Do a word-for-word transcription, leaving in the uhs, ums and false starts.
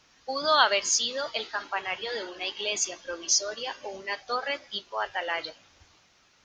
Pudo haber sido el campanario de una iglesia provisoria o una torre tipo atalaya.